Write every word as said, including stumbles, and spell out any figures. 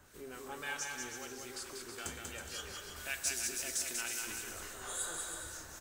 You know, I'm asking you, what is the excluded value? Yes. X is the X cannot equal zero.